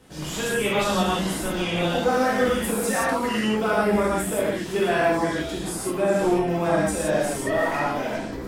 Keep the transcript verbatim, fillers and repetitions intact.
Wszystkie wasze magistery nie udanego licencjatu i udanej magisterii. Tyle mogę życzyć studentom U M C S-u.